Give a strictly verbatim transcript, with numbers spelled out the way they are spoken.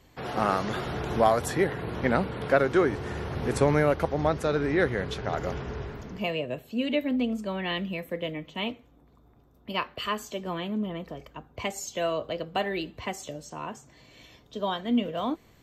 um, while it's here. You know, gotta do it. It's only a couple months out of the year here in Chicago. Okay, we have a few different things going on here for dinner tonight. We got pasta going. I'm gonna make like a pesto, like a buttery pesto sauce to go on the noodle.